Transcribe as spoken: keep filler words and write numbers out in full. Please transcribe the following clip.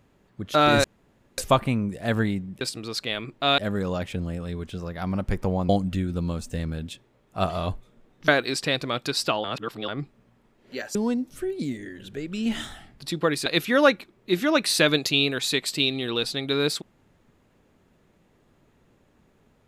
which uh, is fucking every system's a scam. Uh, every election lately, which is like I'm gonna pick the one that won't do the most damage. Uh oh. That is tantamount to Stalin from time. Yes. Doing for years, baby. The two parties. If you're like, if you're like seventeen or sixteen, and you're listening to this.